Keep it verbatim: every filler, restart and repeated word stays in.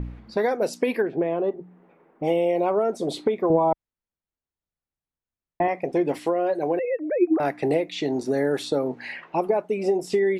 So I got my speakers mounted, and I run some speaker wire back and through the front, and I went ahead and made my connections there. So I've got these in series